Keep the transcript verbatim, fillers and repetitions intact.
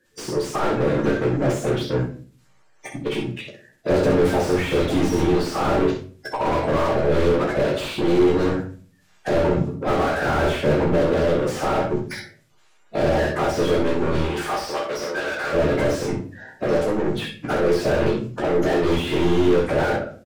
Não sabe, né? Depende bastante, né? Eu também faço um shakezinho, sabe? Coloco uma aveia, uma creatina, pego um abacate, pego um banana, sabe? É, passo de amendoim, faço uma coisa calórica assim. Exatamente. Pra isso aí, pra me dar energia, pra